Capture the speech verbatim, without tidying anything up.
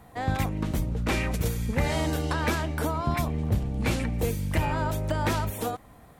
When I call, you pick up the phone.